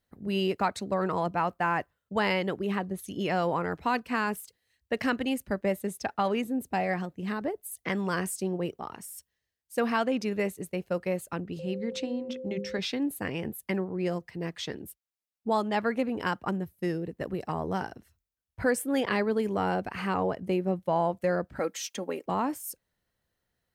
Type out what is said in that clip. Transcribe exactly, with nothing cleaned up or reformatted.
We got to learn all about that when we had the C E O on our podcast. The company's purpose is to always inspire healthy habits and lasting weight loss. So how they do this is they focus on behavior change, nutrition science, and real connections, while never giving up on the food that we all love. Personally, I really love how they've evolved their approach to weight loss.